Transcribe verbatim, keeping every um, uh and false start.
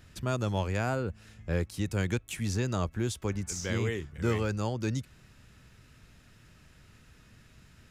maire de Montréal, euh, qui est un gars de cuisine en plus, politicien ben oui, ben de oui. renom, Denis